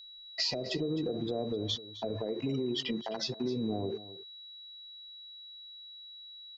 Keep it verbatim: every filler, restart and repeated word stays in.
Saturable absorbers are widely used in passive mode.